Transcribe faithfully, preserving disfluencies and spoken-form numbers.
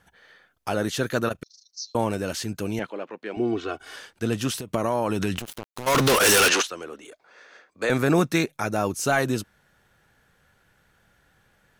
alla ricerca della perfezione, della sintonia con la propria musa, delle giuste parole, del giusto accordo e della giusta melodia. Benvenuti ad Outsiders.